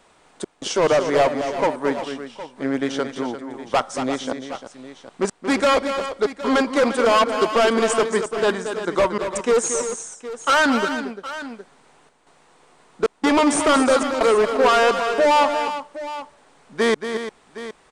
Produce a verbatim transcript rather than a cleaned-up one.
to ensure that we have coverage in relation to vaccination. Mister Speaker, the government came to the office, the Prime Minister presented the government's case, and the minimum standards that are required for the